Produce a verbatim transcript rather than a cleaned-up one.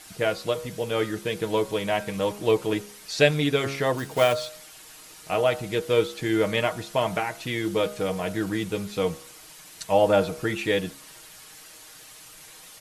Test. Let people know you're thinking locally and acting lo- locally. Send me those show requests. I like to get those too. I may not respond back to you, but um, I do read them, so all that is appreciated.